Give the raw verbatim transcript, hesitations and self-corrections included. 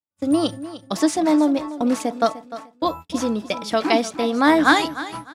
におすすめのお店とを記事にて紹介しています。はい。